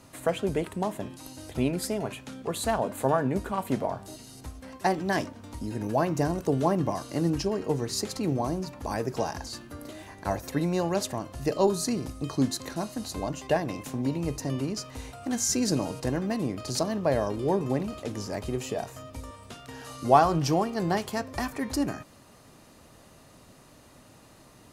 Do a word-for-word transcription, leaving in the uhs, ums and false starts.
freshly baked muffin, panini sandwich, or salad from our new coffee bar. At night, you can wind down at the wine bar and enjoy over sixty wines by the glass. Our three-meal restaurant, the O Z, includes conference lunch dining for meeting attendees and a seasonal dinner menu designed by our award-winning executive chef. While enjoying a nightcap after dinner,